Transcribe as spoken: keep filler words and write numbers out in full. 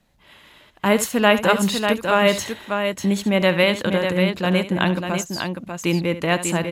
als vielleicht als auch ein, vielleicht Stück, auch weit ein Stück weit nicht mehr der Welt oder der dem Welt Planeten, oder angepasst, angepasst, den wir derzeit